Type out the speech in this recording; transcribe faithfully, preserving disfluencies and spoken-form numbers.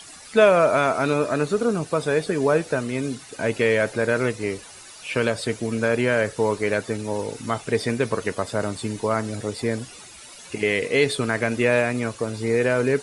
Claro, a, a no- a nosotros nos pasa eso, igual también hay que aclararle que yo la secundaria es como que la tengo más presente porque pasaron cinco años recién, que es una cantidad de años considerable,